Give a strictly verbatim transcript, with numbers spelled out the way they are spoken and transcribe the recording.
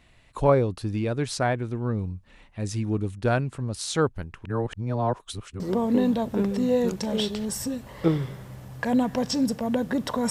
coiled to the other side of the room, as he would have done from a serpent. Kana pachinzi pada kuitwa